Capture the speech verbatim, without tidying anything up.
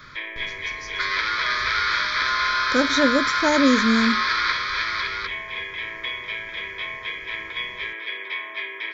Как живут в Харизме.